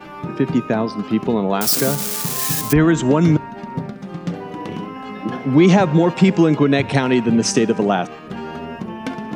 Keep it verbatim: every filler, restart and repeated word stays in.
fifty thousand people in Alaska. There is one. We have more people in Gwinnett County than the state of Alaska.